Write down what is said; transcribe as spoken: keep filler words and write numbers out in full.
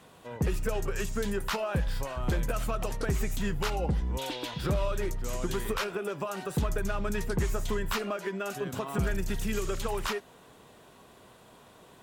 Ich glaube, ich bin hier falsch, denn das war doch Basics-Niveau. Jordi, du bist so irrelevant, dass man deinen Namen nicht vergisst, hast du ihn zehnmal genannt. Und trotzdem nenne ich dich Tilo, der Flow steht.